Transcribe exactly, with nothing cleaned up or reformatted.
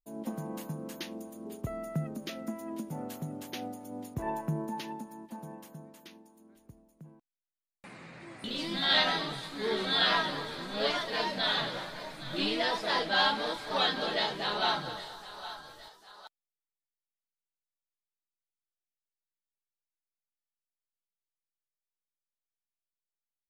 Salvamos cuando las lavamos.